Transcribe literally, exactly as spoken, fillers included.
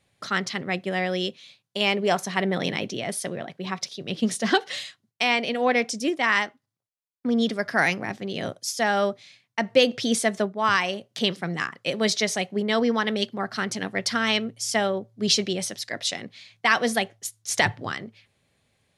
content regularly. And we also had a million ideas. So we were like, we have to keep making stuff. And in order to do that, we need recurring revenue. So a big piece of the why came from that. It was just like, we know we want to make more content over time, so we should be a subscription. That was like step one.